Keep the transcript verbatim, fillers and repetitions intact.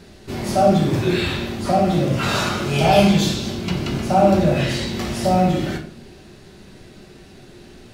さんじゅう、さんじゅういち、さんじゅう、さんじゅうはち、さんじゅうきゅう。